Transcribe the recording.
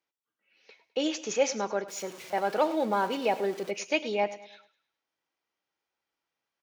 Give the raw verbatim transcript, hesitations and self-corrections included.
Eestis esmakordselt peavad Rohumaa viljapõldudeks tegijad